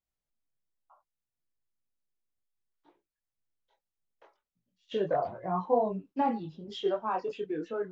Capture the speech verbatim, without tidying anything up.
是的，然后那你平时的话，就是比如说。